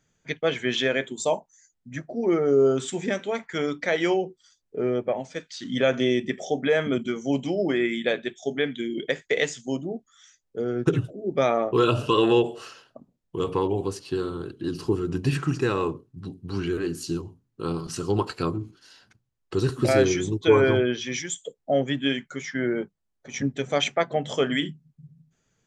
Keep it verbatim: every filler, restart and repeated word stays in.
t'inquiète pas, je vais gérer tout ça. Du coup, euh, souviens-toi que Caio, euh, bah, en fait, il a des, des problèmes de vaudou et il a des problèmes de F P S vaudou. Euh, du coup, bah, Ouais, apparemment. Ouais, apparemment parce qu'il trouve des difficultés à bou- bouger ici, hein. Euh, c'est remarquable. Peut-être que bah c'est une juste, euh, coïncidence. j'ai juste envie de, que tu, que tu ne te fâches pas contre lui.